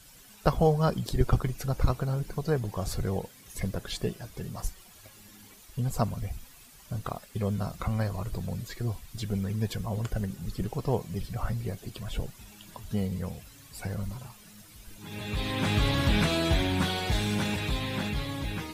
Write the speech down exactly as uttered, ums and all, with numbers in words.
た方が生きる確率が高くなるってことで、僕はそれを選択してやっております。皆さんもね、なんかいろんな考えはあると思うんですけど、自分の命を守るためにできることをできる範囲でやっていきましょう。ごきげんよう。さようなら。